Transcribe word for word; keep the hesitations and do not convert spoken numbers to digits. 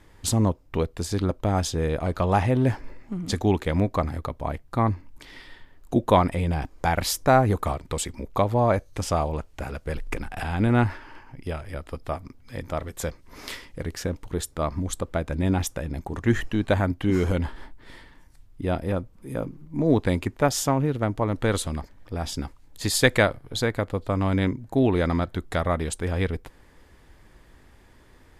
sanottu, että sillä pääsee aika lähelle. Mm-hmm. Se kulkee mukana joka paikkaan. Kukaan ei näe pärstää, joka on tosi mukavaa, että saa olla täällä pelkkänä äänenä. Ja, ja tota, ei tarvitse erikseen puristaa mustapäitä nenästä ennen kuin ryhtyy tähän työhön. Ja, ja, ja muutenkin tässä on hirveän paljon persona läsnä. Siis sekä, sekä tota noin, niin kuulijana mä tykkään radiosta ihan hirvittävästi.